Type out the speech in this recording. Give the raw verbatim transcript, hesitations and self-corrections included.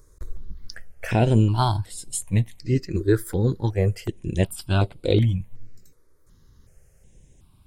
Karl Marx ist Mitglied im reformorientierten Netzwerk Berlin.